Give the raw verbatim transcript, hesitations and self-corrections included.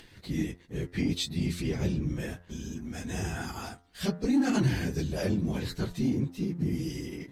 بي اتش دي في علم المناعة. خبرينا عن هذا العلم وهل اخترتيه انت ب